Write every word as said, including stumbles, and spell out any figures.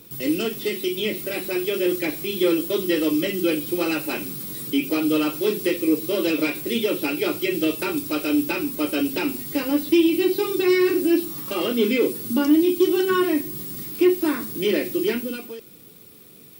En noche siniestra salió del castillo el conde don Mendo en su alazán, y cuando la puente cruzó del rastrillo salió haciendo tam, patam, tam, patam, tam. Que les figues són verdes. Hola, Emilio. Bona nit i bona hora. Què fa? Mira, estudiando una poesía.